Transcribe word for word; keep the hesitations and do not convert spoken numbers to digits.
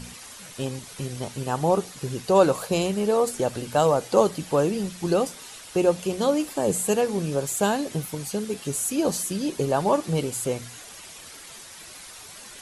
en, en, en amor desde todos los géneros y aplicado a todo tipo de vínculos, pero que no deja de ser algo universal en función de que sí o sí el amor merece